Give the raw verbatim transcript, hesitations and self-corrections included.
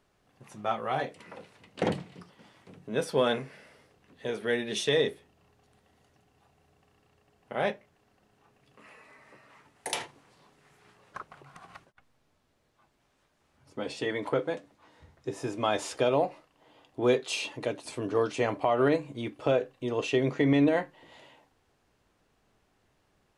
That's about right. And this one is ready to shave. Alright. That's my shaving equipment. This is my scuttle, which I got this from Georgetown Pottery. You put your little shaving cream in there,